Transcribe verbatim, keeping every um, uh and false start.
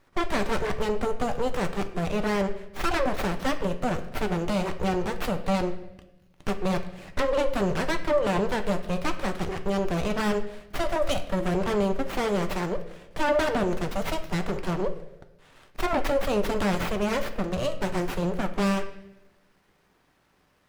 Các thỏa thuận hạt nhân tương tự như thỏa thuận với Iran sẽ là một giải pháp lý tưởng cho vấn đề hạt nhân Bắc Triều Tiên. Đặc biệt, ông Blinken đã đáp thông lớn về việc ký kết thỏa thuận hạt nhân với Iran trên phương tiện cố vấn an ninh quốc gia Nhà Trắng, theo ba lần cả chức trách phó tổng thống. Trong một chương trình trên đài xê bê ét của Mỹ vào tháng chín vừa qua,